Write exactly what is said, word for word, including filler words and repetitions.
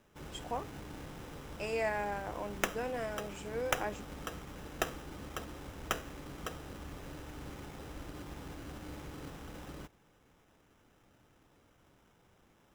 je crois. Et euh, on lui donne un jeu à jouer.